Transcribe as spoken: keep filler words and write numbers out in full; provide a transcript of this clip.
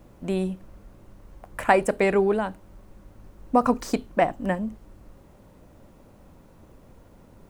ดีใครจะไปรู้ล่ะว่าเขาคิดแบบนั้น